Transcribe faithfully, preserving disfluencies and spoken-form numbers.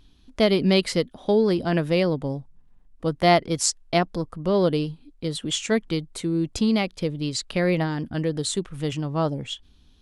that it makes it wholly unavailable, but that its applicability is restricted to routine activities carried on under the supervision of others.